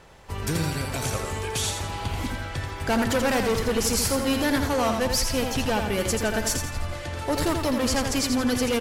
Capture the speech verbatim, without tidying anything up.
გამარჯობა რადიო თბილისის სტუდიიდან ახალ ამბებს ქეთი გაბრიაძე გაგაცნოთ. ოთხი ოქტომბრის აქციის მონაწილე